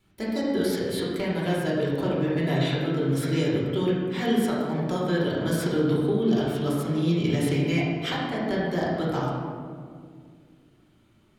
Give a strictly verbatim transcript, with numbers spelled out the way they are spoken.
تكدس سكان غزة بالقرب من الحدود المصرية دكتور، هل ستنتظر مصر دخول الفلسطينيين إلى سيناء حتى تبدأ بتعطيل